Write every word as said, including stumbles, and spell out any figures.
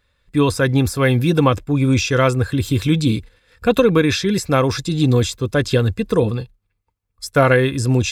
Пес одним своим видом отпугивающий разных лихих людей, которые бы решились нарушить одиночество Татьяны Петровны. Старая измученная